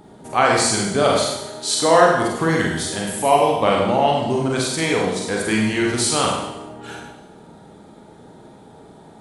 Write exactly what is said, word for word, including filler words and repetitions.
Ice and dust, scarred with craters and followed by long luminous tails as they near the sun.